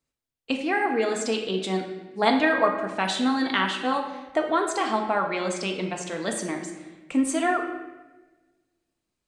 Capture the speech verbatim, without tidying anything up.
If you're a real estate agent, lender, or professional in Asheville that wants to help our real estate investor listeners, consider